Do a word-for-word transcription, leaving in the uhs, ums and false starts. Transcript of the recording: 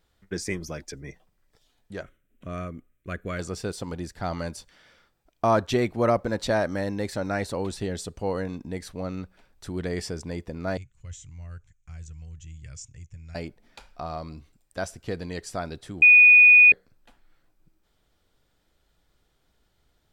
It seems like to me. Yeah. Um, likewise. Let's hit some of these comments. Uh, Jake, what up in the chat, man? Knicks are nice. Always here supporting. Knicks won two a day, says Nathan Knight. Question mark. Eyes emoji. Yes, Nathan Knight. Um, that's the kid the Knicks signed the two.